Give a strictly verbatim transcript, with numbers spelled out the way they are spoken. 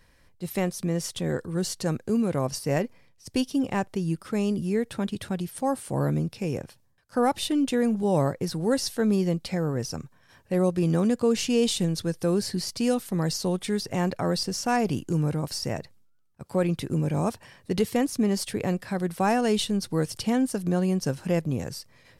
Defense Minister Rustem Umerov said, speaking at the Ukraine Year twenty twenty-four Forum in Kyiv. Corruption during war is worse for me than terrorism. There will be no negotiations with those who steal from our soldiers and our society, Umerov said. According to Umerov, the Defense Ministry uncovered violations worth tens of millions of hryvnias.